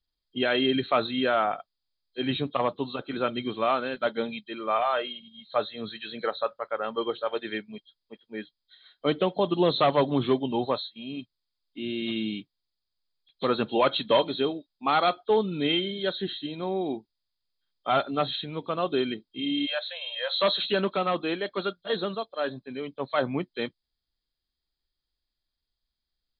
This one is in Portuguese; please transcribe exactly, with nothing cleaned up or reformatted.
E aí ele fazia... Ele juntava todos aqueles amigos lá, né, da gangue dele lá, e fazia uns vídeos engraçados pra caramba. Eu gostava de ver muito, muito mesmo. Ou então quando lançava algum jogo novo assim, e... Por exemplo, Watch Dogs, eu maratonei assistindo, assistindo no canal dele. E assim, eu só assistia no canal dele é coisa de dez anos atrás, entendeu? Então faz muito tempo.